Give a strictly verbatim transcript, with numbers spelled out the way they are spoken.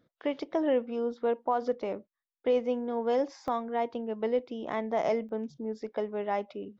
Critical reviews were positive, praising Novel's songwriting ability and the album's musical variety.